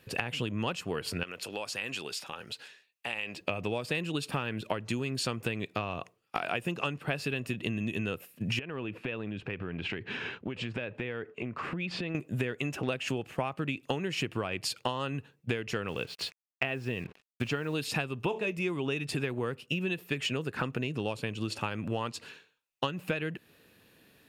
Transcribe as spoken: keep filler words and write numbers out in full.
It's actually much worse than them. It's the Los Angeles Times. And uh, the Los Angeles Times are doing something, uh, I think, unprecedented in the, in the generally failing newspaper industry, which is that they're increasing their intellectual property ownership rights on their journalists. As in, the journalists have a book idea related to their work, even if fictional. The company, the Los Angeles Times, wants unfettered